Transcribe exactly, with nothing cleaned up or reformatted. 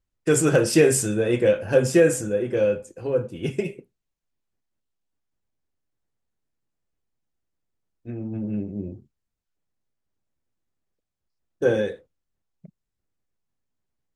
就是很现实的一个很现实的一个问题。嗯嗯嗯嗯，对，